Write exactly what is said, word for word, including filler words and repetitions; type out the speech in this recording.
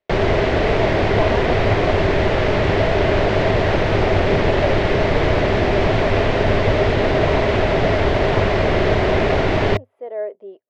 Consider the